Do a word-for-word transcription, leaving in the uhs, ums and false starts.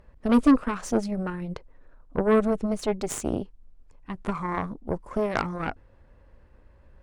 If anything crosses your mind, a word with Mister Deci at the hall will clear all up.